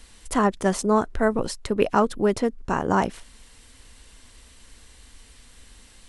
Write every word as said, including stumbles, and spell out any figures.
Type does not purpose to be outwitted by life.